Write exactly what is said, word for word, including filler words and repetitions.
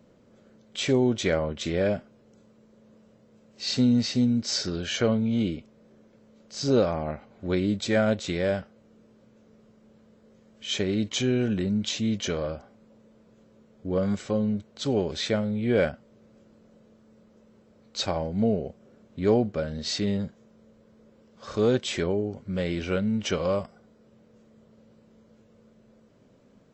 秋皎洁，欣欣此生意，自尔为佳节。谁知邻期者，闻风作相悦。草木有本心，何求美人折？